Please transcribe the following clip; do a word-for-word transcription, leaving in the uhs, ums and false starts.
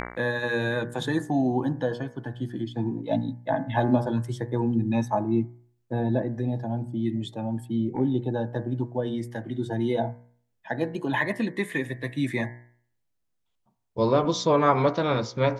آه، فشايفه، انت شايفه تكييف ايه؟ شايف- يعني يعني هل مثلا في شكاوي من الناس عليه؟ آه، لا الدنيا تمام فيه، مش تمام فيه؟ قول لي كده، تبريده كويس، تبريده سريع، الحاجات دي، كل الحاجات اللي بتفرق في التكييف يعني. والله بص، هو انا عامه انا سمعت